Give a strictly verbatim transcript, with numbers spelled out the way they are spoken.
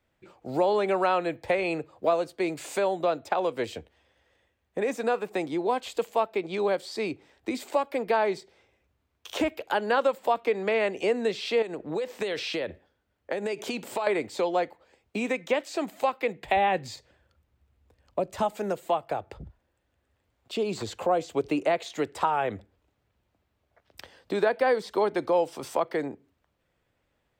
rolling around in pain while it's being filmed on television. And here's another thing. You watch the fucking U F C. These fucking guys kick another fucking man in the shin with their shin. And they keep fighting. So, like, either get some fucking pads or toughen the fuck up. Jesus Christ, with the extra time. Dude, that guy who scored the goal for fucking